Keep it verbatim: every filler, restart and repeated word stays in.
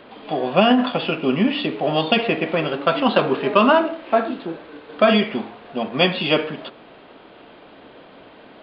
Pour vaincre ce tonus et pour montrer que c'était pas une rétraction, ça vous fait pas mal? Pas du tout. Pas du tout. Donc même si j'appuie